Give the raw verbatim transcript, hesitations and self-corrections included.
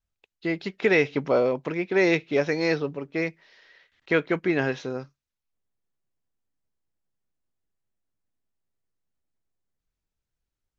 ¿Qué, qué crees que puedo? ¿Por qué crees que hacen eso? ¿Por qué? ¿Qué, qué opinas de eso?